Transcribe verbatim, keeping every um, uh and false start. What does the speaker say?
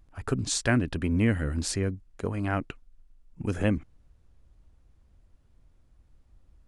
I couldn't stand it to be near her and see her going out with him.